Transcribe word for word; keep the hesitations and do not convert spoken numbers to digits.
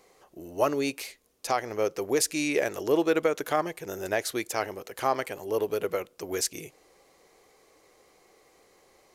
one week talking about the whiskey and a little bit about the comic, and then the next week talking about the comic and a little bit about the whiskey.